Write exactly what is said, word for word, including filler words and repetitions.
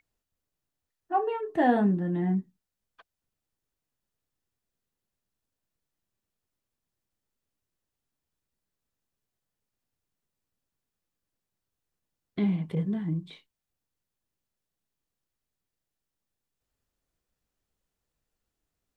aumentando, né? É verdade.